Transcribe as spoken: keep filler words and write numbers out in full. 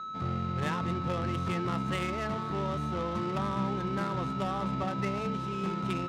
I've been punishing myself for so long, and I was lost, but then she came.